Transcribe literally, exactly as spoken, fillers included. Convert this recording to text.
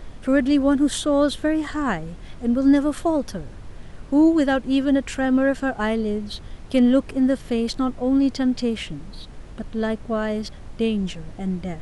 Assuredly one who soars very high and will never falter, who, without even a tremor of her eyelids, can look in the face not only temptations, but likewise danger and death.